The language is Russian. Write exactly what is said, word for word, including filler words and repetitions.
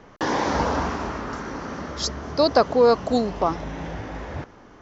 что такое кулпа